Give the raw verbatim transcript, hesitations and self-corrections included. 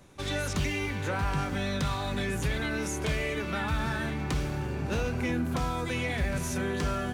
Just keep driving on this interstate of mine, looking for the answers.